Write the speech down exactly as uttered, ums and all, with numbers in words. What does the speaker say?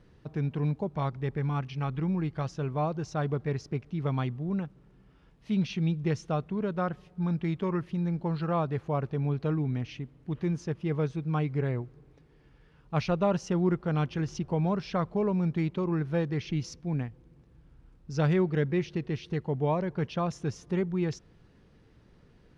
într-un copac de pe marginea drumului ca să-l vadă, să aibă perspectivă mai bună, fiind și mic de statură, dar Mântuitorul fiind înconjurat de foarte multă lume și putând să fie văzut mai greu. Așadar se urcă în acel sicomor și acolo Mântuitorul vede și îi spune: Zaheu, grăbește-te și te coboară, căci astăzi trebuie